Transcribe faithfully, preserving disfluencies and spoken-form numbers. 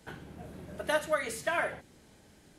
But that's where you start.